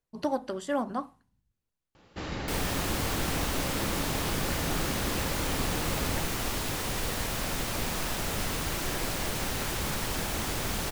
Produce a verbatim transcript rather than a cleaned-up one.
왔다 갔다 고 싫어한다?